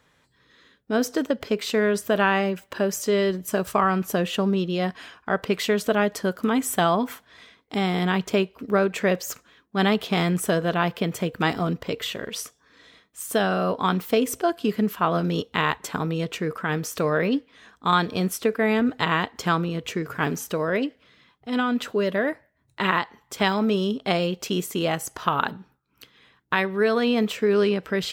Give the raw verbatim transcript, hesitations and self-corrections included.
Most of the pictures that I've posted so far on social media are pictures that I took myself, and I take road trips when I can so that I can take my own pictures. So on Facebook, you can follow me at Tell Me a True Crime Story, on Instagram at Tell Me a True Crime Story, and on Twitter at Tell Me a T C S Pod. I really and truly appreciate